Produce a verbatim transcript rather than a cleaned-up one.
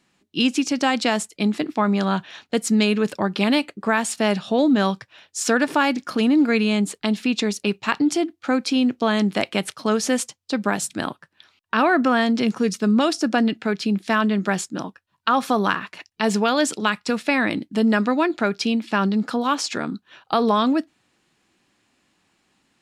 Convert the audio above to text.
easy-to-digest infant formula that's made with organic, grass-fed whole milk, certified clean ingredients, and features a patented protein blend that gets closest to breast milk. Our blend includes the most abundant protein found in breast milk, alpha-lac, as well as lactoferrin, the number one protein found in colostrum, along with